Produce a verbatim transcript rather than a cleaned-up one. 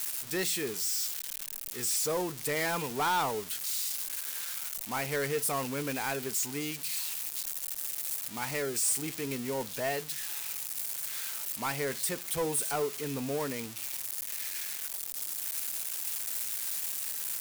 dishes is so damn loud. My hair hits on women out of its league. My hair is sleeping in your bed. My hair tiptoes out in the morning.